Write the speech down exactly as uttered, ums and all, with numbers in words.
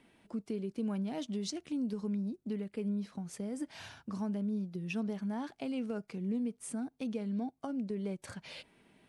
Écoutez les témoignages de Jacqueline de Romilly de l'Académie française. Grande amie de Jean Bernard, elle évoque le médecin, également homme de lettres.